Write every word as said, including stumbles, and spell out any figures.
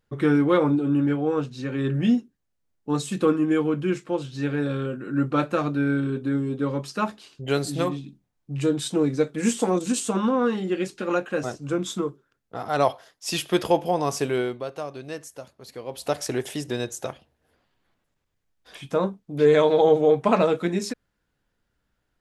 Donc, euh, ouais, en, en numéro un, je dirais lui. Ensuite, en numéro deux, je pense, je dirais euh, le, le bâtard de, de, de Robb Stark. Jon Snow? J'ai- Jon Snow, exact. Juste son, juste son nom, hein, il respire la Ouais. classe. Jon Snow. Ah, alors, si je peux te reprendre, hein, c'est le bâtard de Ned Stark, parce que Robb Stark, c'est le fils de Ned Stark. Putain. Mais on, on, on parle à un connaisseur.